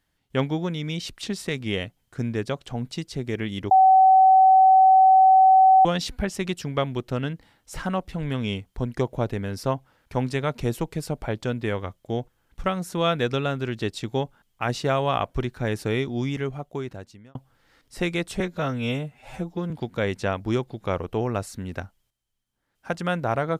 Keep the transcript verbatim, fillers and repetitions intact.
영국은 이미 십칠 세기에 근대적 정치 체계를 이루고 또한 십팔 세기 중반부터는 산업혁명이 본격화되면서 경제가 계속해서 발전되어 갔고 프랑스와 네덜란드를 제치고 아시아와 아프리카에서의 우위를 확고히 다지며 세계 최강의 해군 국가이자 무역 국가로 떠올랐습니다. 하지만 나라가